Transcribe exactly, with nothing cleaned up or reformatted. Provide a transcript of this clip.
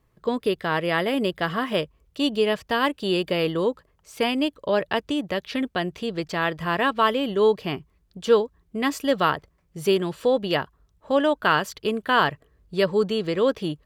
को के कार्यालय ने कहा है कि गिरफ्तार किए गए लोग सैनिक और अति दक्षिणपंथी विचारधारा वाले लोग हैं, जो नस्लवाद, ज़ेनोफ़ोबिया, होलोकॉस्ट इनकार, यहूदी विरोधी